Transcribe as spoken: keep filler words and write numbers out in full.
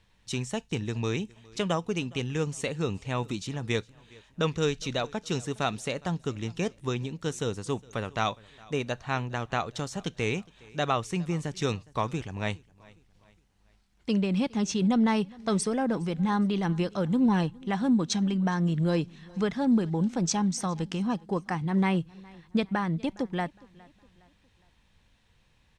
chính sách tiền lương mới, trong đó quy định tiền lương sẽ hưởng theo vị trí làm việc. Đồng thời chỉ đạo các trường sư phạm sẽ tăng cường liên kết với những cơ sở giáo dục và đào tạo để đặt hàng đào tạo cho sát thực tế, đảm bảo sinh viên ra trường có việc làm ngay. Tính đến hết tháng chín năm nay, tổng số lao động Việt Nam đi làm việc ở nước ngoài là hơn một trăm lẻ ba nghìn người, vượt hơn mười bốn phần trăm so với kế hoạch của cả năm nay. Nhật Bản tiếp tục là